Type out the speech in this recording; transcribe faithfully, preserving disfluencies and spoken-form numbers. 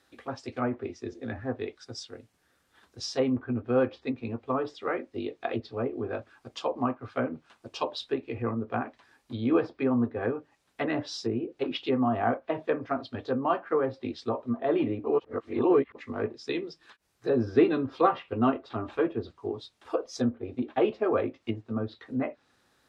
plastic eyepieces in a heavy accessory. The same converged thinking applies throughout the eight oh eight with a, a top microphone, a top speaker here on the back, U S B on the go, N F C, H D M I out, F M transmitter, micro S D slot, and L E D mode, it seems. There's xenon flash for nighttime photos, of course. Put simply, the eight oh eight is the most connected.